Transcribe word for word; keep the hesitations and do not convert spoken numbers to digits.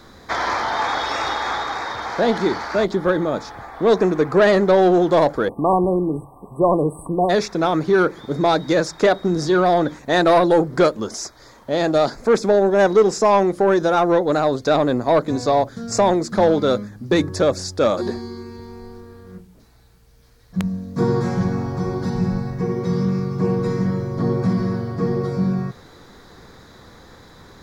Thank you. Thank you very much. Welcome to the Grand Ole Opry. My name is Johnny Smashed, and I'm here with my guests, Captain Zeron and Arlo Gutless. And uh, first of all, we're going to have a little song for you that I wrote when I was down in Arkansas. The song's called uh, Big Tough Stud.